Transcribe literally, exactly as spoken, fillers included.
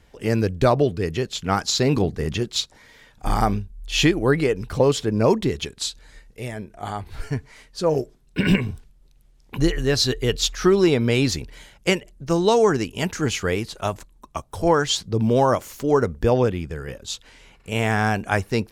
in the double digits, not single digits. Um, shoot, we're getting close to no digits. And uh, so this it's truly amazing. And the lower the interest rates, of, of course, the more affordability there is. And I think